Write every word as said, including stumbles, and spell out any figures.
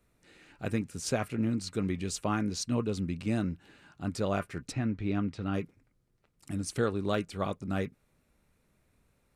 I think this afternoon is going to be just fine. The snow doesn't begin until after ten p m tonight, and it's fairly light throughout the night.